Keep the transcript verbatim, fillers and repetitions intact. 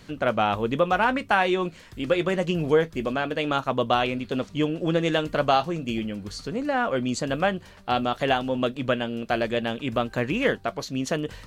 trabaho. 'Di ba marami tayong iba-iba naging work, 'di ba? Marami tayong mga kababayan dito na yung una nilang trabaho hindi yun yung gusto nila, or minsan naman um, kailangan mo mag-iba ng talaga ng ibang career. Tapos minsan